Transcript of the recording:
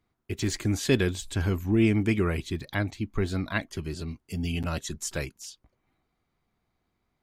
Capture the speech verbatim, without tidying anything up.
It is considered to have reinvigorated anti-prison activism in the United States.